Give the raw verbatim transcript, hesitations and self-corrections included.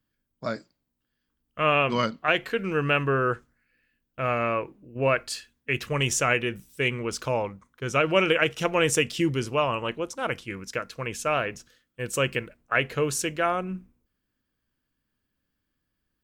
Like, um, go ahead. I couldn't remember uh, what a twenty-sided thing was called because I wanted to, I kept wanting to say cube as well. And I'm like, well, it's not a cube. It's got twenty sides. And it's like an icosagon.